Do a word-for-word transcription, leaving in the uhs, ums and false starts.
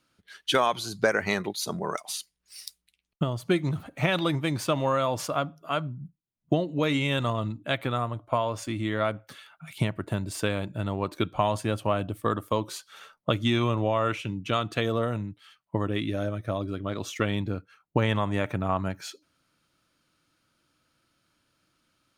jobs is better handled somewhere else. Well, speaking of handling things somewhere else, I I won't weigh in on economic policy here. I I can't pretend to say I, I know what's good policy. That's why I defer to folks like you and Warsh and John Taylor and over at A E I, my colleagues like Michael Strain to weigh in on the economics.